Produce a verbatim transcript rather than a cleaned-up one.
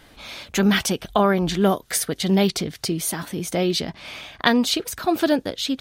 dramatic orange locks, which are native to Southeast Asia. And she was confident that she'd